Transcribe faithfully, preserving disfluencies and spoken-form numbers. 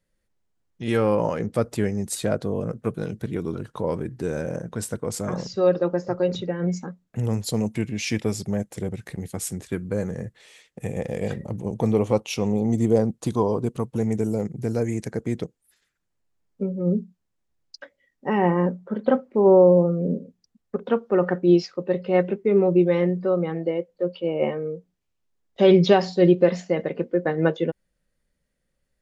Io infatti ho iniziato proprio nel periodo del Covid, eh, questa cosa Assurdo questa coincidenza. non sono più riuscito a smettere perché mi fa sentire bene. Eh, a- quando lo faccio mi, mi dimentico dei problemi della, della vita, capito? Mhm. Eh, purtroppo, mh, purtroppo lo capisco perché proprio in movimento mi hanno detto che mh, c'è il gesto di per sé, perché poi beh, immagino